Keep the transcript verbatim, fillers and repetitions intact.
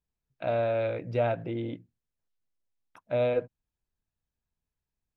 Eee, jadi, eee